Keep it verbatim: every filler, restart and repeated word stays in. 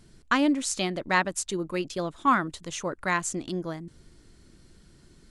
I understand that rabbits do a great deal of harm to the short grass in England.